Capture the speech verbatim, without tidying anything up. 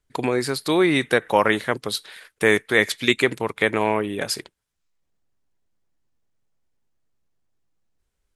como dices tú, y te corrijan, pues te, te expliquen por qué no y así.